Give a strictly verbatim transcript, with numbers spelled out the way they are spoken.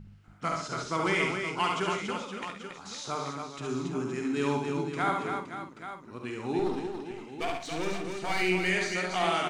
That's just the way I just just a southern tune within the open cavern. For the old. That's one fine mess that I